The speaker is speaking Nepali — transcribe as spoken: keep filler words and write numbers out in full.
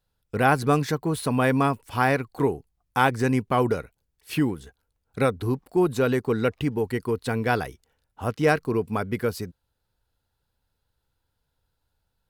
राजवंशको समयमा फायर क्रो आगजनी पाउडर, फ्युज र धुपको जलेको लठ्ठी बोकेको चङ्गालाई हतियारको रूपमा विकसित